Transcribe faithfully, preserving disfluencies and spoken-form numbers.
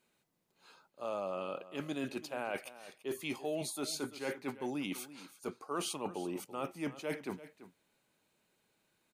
uh, imminent attack if he holds the subjective belief, the personal belief, not the objective